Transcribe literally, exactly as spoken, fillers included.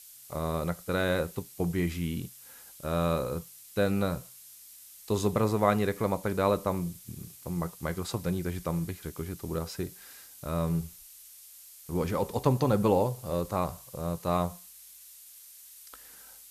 na které to poběží. Ten, to zobrazování reklam a tak dále, tam, tam Microsoft není, takže tam bych řekl, že to bude asi, um, že o, o tom to nebylo, ta, ta